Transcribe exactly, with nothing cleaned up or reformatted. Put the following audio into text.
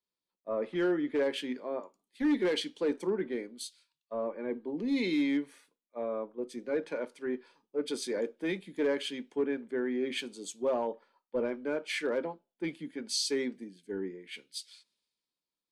Uh, here you could actually uh, here you could actually play through the games, uh, and I believe uh, let's see, knight to F three. Let's just see. I think you could actually put in variations as well, but I'm not sure. I don't think you can save these variations.